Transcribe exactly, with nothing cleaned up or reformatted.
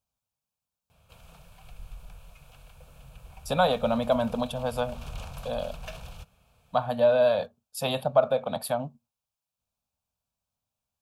Sí, no, y económicamente muchas veces, eh, más allá de, si hay esta parte de conexión,